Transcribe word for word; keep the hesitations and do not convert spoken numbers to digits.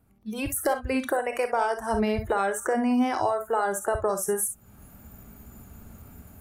leaves complete करने के बाद हमें फ्लावर्स करने हैं और फ्लावर्स का प्रोसेस